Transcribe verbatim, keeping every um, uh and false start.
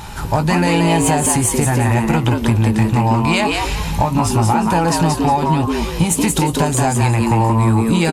Odeljenje za asistirane reproduktivne tehnologije, odnosno vantelesnu oplodnju Instituta za ginekologiju i